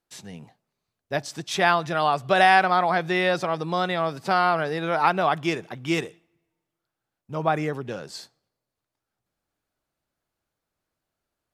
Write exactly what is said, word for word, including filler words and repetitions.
listening. That's the challenge in our lives. But Adam, I don't have this, I don't have the money, I don't have the time. I know, I get it, I get it. Nobody ever does.